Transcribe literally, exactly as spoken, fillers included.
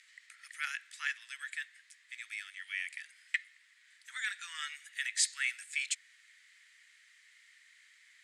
Apply the lubricant, and you'll be on your way again. Then we're going to go on and explain the feature.